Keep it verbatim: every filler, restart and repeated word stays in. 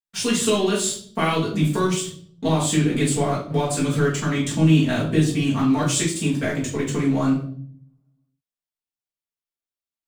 Ashley Solis filed the first lawsuit against Watson with her attorney, Tony uh, Bisbee, on March sixteenth back in twenty twenty-one.